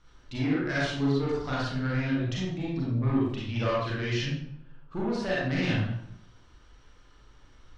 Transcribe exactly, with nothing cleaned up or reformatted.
"Dear," asked Elizabeth, clasping her hand, and too deeply moved to heed observation, "who was that man?"